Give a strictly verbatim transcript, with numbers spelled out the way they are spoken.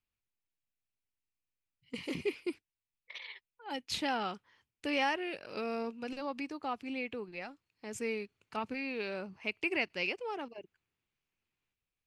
अच्छा। तो यार अ, मतलब अभी तो काफी लेट हो गया ऐसे। काफी हेक्टिक रहता है क्या तुम्हारा वर्क?